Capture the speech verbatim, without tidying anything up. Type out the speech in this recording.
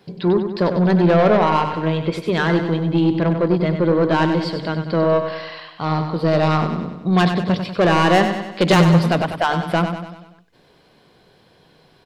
tutto. Una di loro ha problemi intestinali, quindi per un po' di tempo dovevo darle soltanto uh, cos'era, un malto particolare che già costa abbastanza.